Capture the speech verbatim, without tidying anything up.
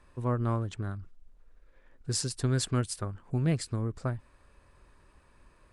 of our knowledge, ma'am. This is to Miss Murdstone, who makes no reply.